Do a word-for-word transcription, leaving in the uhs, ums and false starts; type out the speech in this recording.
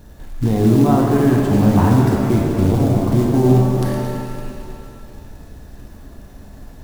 네, 음악을 정말 많이 듣고 있고요. 그리고